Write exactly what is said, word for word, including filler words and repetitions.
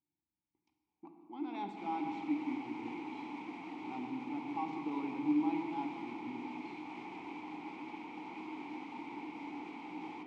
Why not ask God to speak to you today? Um, there's that possibility that he might actually do that.